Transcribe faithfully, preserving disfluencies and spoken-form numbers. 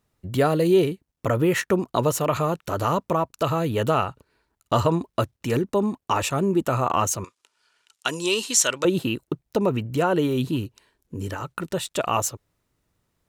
विद्यालये प्रवेष्टुम् अवसरः तदा प्राप्तः यदा अहम् अत्यल्पम् आशान्वितः आसम्, अन्यैः सर्वैः उत्तमविद्यालयैः निराकृतश्च आसम्।